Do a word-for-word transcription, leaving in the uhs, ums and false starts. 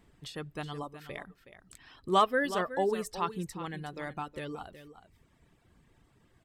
than a love affair. Lovers are always talking to one another about their love.